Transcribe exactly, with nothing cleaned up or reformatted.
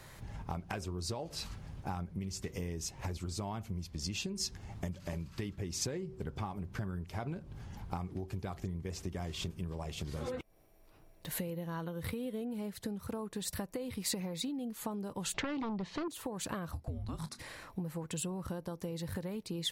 Um, as a result, um, Minister Ayres has resigned from his positions, and, and D P C, the Department of Premier and Cabinet, um, will conduct an investigation in relation to those. De federale regering heeft een grote strategische herziening van de Australian Defence Force aangekondigd om ervoor te zorgen dat deze gereed is